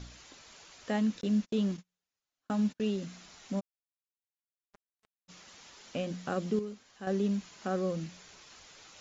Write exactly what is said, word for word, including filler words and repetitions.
Tan Kim Ting, Humphrey Mohd, and Abdul Halim Harun.